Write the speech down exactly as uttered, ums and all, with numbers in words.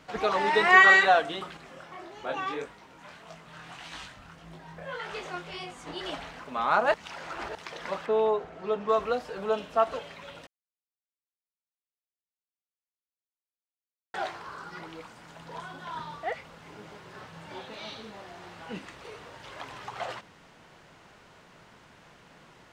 Ikaw namudon sa kali lagi. Banjir. Sampai segini. Kemarin waktu bulan dua belas, eh, bulan satu.